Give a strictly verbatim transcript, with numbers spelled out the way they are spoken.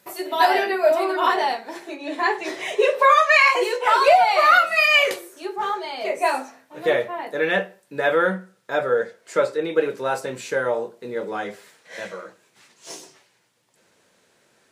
To the bottom. No, no, no, we're doing the bottom. You have to. You promise! You promise! You promise! You promise! Okay, go. Oh okay, internet, never, ever trust anybody with the last name Cheryl in your life, ever.